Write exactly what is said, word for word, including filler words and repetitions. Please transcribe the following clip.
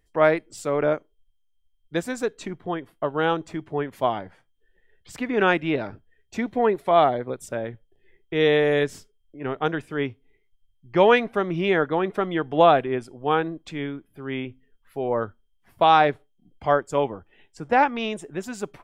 Sprite, soda. This is at two point, around two point five. Just to give you an idea, two point five, let's say, is, you know, under three. Going from here, going from your blood is one, two, three, four, five parts over. So that means this is a